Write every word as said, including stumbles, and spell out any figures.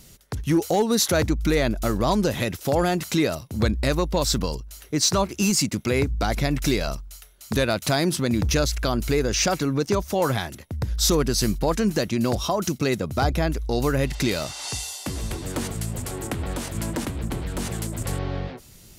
You always try to play an around-the-head forehand clear whenever possible. It's not easy to play backhand clear. There are times when you just can't play the shuttle with your forehand. So it is important that you know how to play the backhand overhead clear.